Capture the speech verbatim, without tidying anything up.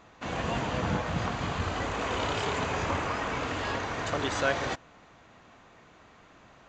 twenty seconds.